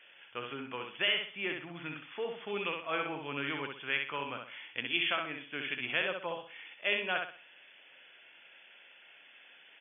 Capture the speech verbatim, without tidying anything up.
Da sind wir sechzehntausendfünfhundert Euro von der Jugend weggekommen. Und ich habe jetzt durch die Hellerbach ändert.